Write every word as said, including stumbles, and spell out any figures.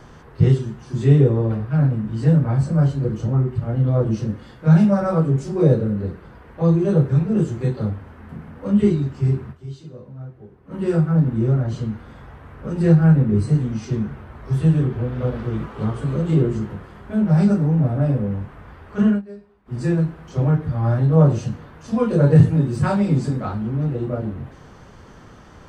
대주 주제요. 하나님 이제는 말씀하신 대로 종을 편안히 놓아주시는 나이 많아가지고 죽어야 되는데 아 이러다 병들어 죽겠다. 언제 이 계, 계시가 응하고 언제 하나님 예언하신 언제 하나님 메시지 주신 구세주를 보낸다는 그 약속이 언제 이루어지고 나이가 너무 많아요. 그러는데 이제는 종을 평안히 놓아주신 죽을 때가 됐는데 사명이 있으니까 안 죽는데 이 말이에요.